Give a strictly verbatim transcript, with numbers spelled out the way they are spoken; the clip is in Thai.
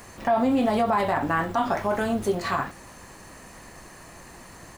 เราไม่มีนโยบายแบบนั้นต้องขอโทษด้วยจริงๆค่ะ